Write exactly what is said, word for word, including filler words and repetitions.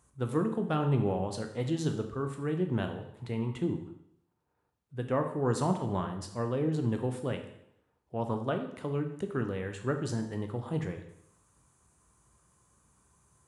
The vertical bounding walls are edges of the perforated metal containing tube. The dark horizontal lines are layers of nickel flake, while the light-colored thicker layers represent the nickel hydrate.